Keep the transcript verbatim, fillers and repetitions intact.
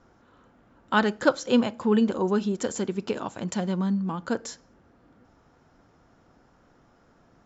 Are the curbs aimed at cooling the overheated certificate of entitlement market?